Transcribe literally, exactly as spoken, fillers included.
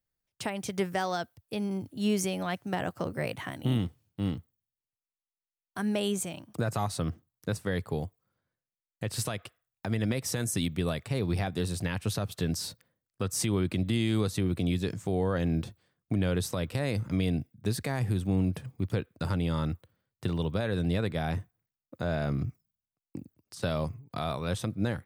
trying to develop in using like medical grade honey. Mm, mm. Amazing. That's awesome. That's very cool. It's just like, I mean, it makes sense that you'd be like, hey, we have, there's this natural substance. Let's see what we can do. Let's see what we can use it for. And we noticed like, hey, I mean, this guy whose wound we put the honey on did a little better than the other guy. Um, so uh, there's something there.